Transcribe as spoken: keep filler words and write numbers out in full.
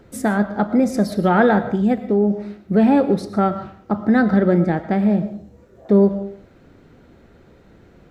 साथ अपने ससुराल आती है तो वह उसका अपना घर बन जाता है। तो